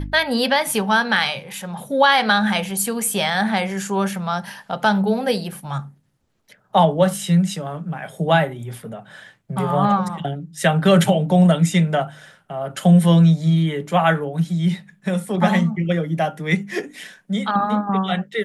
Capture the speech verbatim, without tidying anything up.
那你一般喜欢买什么户外吗？还是休闲？还是说什么呃办公的衣服吗？哦，我挺喜欢买户外的衣服的。你比方说哦，像像各种功能性的，呃，冲锋衣、抓绒衣、速干衣，哦，我有一大堆。你你喜哦，欢这